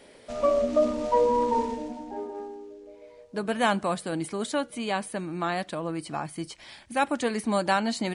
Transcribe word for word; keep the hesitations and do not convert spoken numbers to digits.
Dobar dan, poštovani slušalci, ja sam Maja Čolović-Vasić. Započeli smo današnje